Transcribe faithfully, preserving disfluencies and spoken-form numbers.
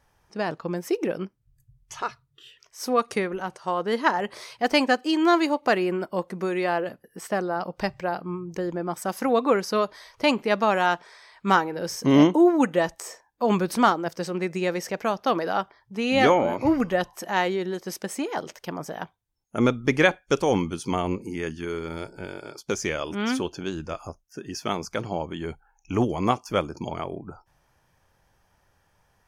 Välkommen Sigrun. Tack. Så kul att ha dig här. Jag tänkte att innan vi hoppar in och börjar ställa och peppra dig med massa frågor så tänkte jag bara, Magnus, mm. ordet ombudsman, eftersom det är det vi ska prata om idag. Det ja. ordet är ju lite speciellt, kan man säga. Ja, men begreppet ombudsman är ju eh, speciellt mm. så tillvida att i svenskan har vi ju lånat väldigt många ord.